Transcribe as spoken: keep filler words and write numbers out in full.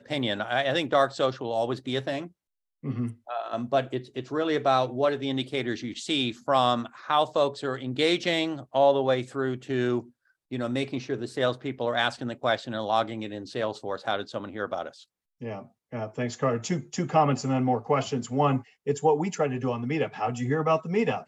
opinion. I, I think dark social will always be a thing. Mm-hmm. Um, but it's it's really about what are the indicators you see from how folks are engaging all the way through to, you know, making sure the salespeople are asking the question and logging it in Salesforce. How did someone hear about us? Yeah. Yeah. Thanks, Carter. Two two comments and then more questions. One, it's what we try to do on the meetup. How'd you hear about the meetup?